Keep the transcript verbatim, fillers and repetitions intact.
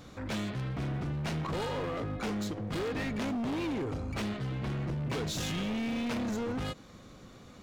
Cora cooks a pretty good meal, but she's a